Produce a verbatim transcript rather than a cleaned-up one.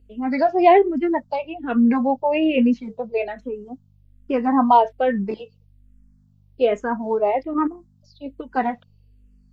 because यार मुझे लगता है कि हम लोगों को ही इनिशिएटिव लेना चाहिए कि अगर हम आसपास देख के ऐसा हो रहा है तो हम इस चीज को करेक्ट